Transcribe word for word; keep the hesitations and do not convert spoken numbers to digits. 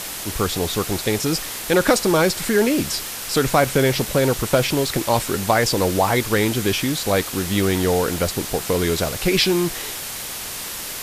and personal circumstances and are customized for your needs. Certified financial planner professionals can offer advice on a wide range of issues like reviewing your investment portfolio's allocation,